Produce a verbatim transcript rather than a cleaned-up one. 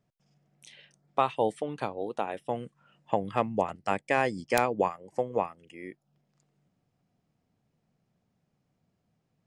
八號風球好大風，紅磡環達街而家橫風橫雨